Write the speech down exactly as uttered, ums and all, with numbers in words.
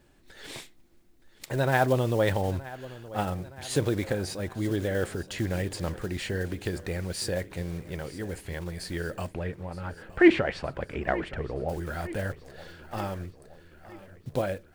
And then I had one on the way home, um, simply because like we were there for two nights, and I'm pretty sure because Dan was sick, and you know you're with family, so you're up late and whatnot. Pretty sure I slept like eight hours total while we were out there. Um, but